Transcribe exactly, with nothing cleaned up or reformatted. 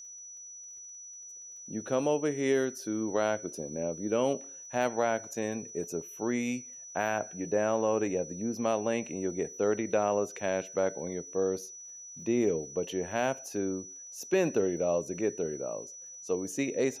You come over here to Rakuten. Now, if you don't have Rakuten, it's a free app. You download it. You have to use my link, and you'll get thirty dollars cash back on your first deal. But you have to spend thirty dollars to get thirty dollars. So we see Ace